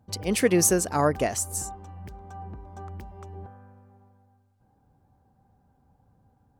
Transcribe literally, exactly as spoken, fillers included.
introduces our guests.